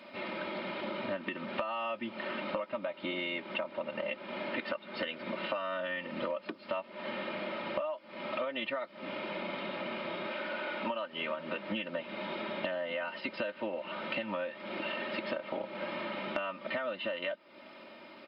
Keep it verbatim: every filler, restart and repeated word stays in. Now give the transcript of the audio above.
had a bit of a barbie. So I come back here, jump on the net, fix up some settings on my phone and all that sort of stuff. Well, I got a new truck. Well, not a new one, but new to me. A uh, six oh four, Kenworth six oh four. Um, I can't really show you yet.